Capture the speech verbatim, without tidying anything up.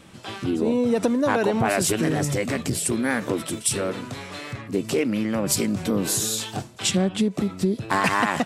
Digo, sí, ya también hablaremos. A comparación este... del Azteca, que es una construcción... ¿De qué? mil novecientos... ChatGPT. Ah,